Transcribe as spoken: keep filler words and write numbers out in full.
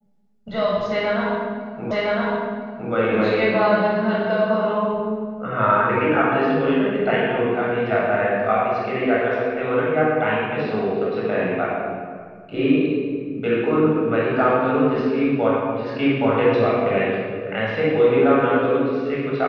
Job से है ना। है ना। वही वही। उसके बाद घर का करो। हाँ, लेकिन आप जैसे बोले ना कि टाइम पे उठा नहीं जाता है, तो आप इसके लिए क्या कर सकते हो ना कि आप टाइम पे सो, सबसे पहली बात कि बिल्कुल वही काम करो जिसकी इम्पोर्ट जिसकी इम्पोर्टेंस हो आपके लाइफ में। ऐसे कोई भी काम ना करो जिससे कुछ